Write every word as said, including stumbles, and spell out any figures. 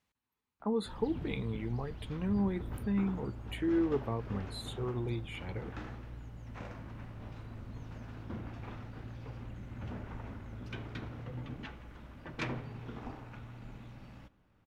I was hoping you might know a thing or two about my surly shadow.